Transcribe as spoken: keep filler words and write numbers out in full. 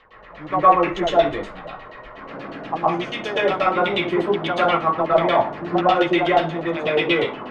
유감을 출자되었습니다. 방위시대의 판단이 계속 입장을 바꾼다며 불만을 제기한 중대체에게